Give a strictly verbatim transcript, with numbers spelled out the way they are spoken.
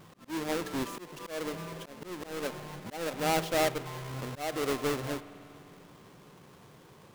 Die heeft die is gestorven, er zijn heel weinig, weinig nazaten en daardoor is deze